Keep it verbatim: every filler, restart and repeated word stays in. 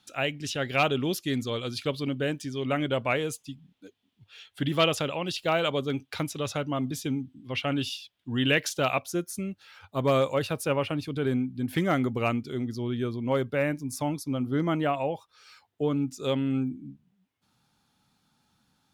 eigentlich ja gerade losgehen soll. Also ich glaube, so eine Band, die so lange dabei ist, die, für die war das halt auch nicht geil, aber dann kannst du das halt mal ein bisschen wahrscheinlich relaxter absitzen. Aber euch hat es ja wahrscheinlich unter den, den Fingern gebrannt, irgendwie so hier so neue Bands und Songs und dann will man ja auch. Und ähm,